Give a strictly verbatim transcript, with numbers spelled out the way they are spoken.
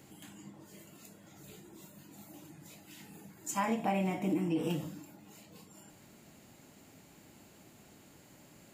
Sali pa rin natin ang liig.